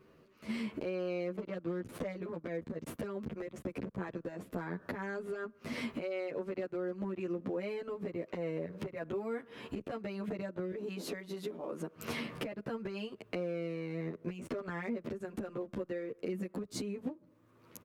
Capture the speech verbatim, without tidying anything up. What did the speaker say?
É, vereador Célio Roberto Aristão, primeiro secretário desta casa, é, o vereador Murilo Bueno, vere, é, vereador, e também o vereador Richard de Rosa. Quero também é, mencionar, representando o Poder Executivo,